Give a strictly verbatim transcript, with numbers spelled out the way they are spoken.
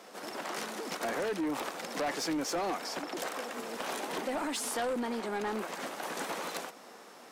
I heard you practicing the songs. There are so many to remember.